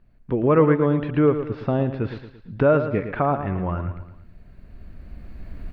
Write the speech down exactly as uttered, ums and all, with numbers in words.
But what are we going to do if the scientist does get caught in one?